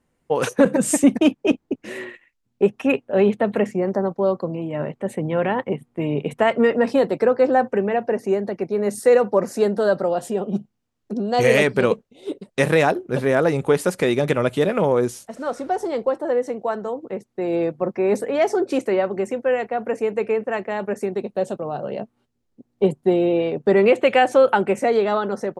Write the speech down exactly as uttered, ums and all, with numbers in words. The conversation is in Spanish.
O- Sí, es que hoy esta presidenta no puedo con ella, esta señora, este, está, me- imagínate, creo que es la primera presidenta que tiene cero por ciento de aprobación. Nadie la ¿Qué? quiere. Pero ¿es real? ¿Es real? ¿Hay encuestas que digan que no la quieren o es... Es- No, siempre hacen encuestas de vez en cuando, este, porque es, ya es un chiste ya, porque siempre a cada presidente que entra, a cada presidente que está desaprobado ya. Este, pero en este caso, aunque sea llegado a, no sé,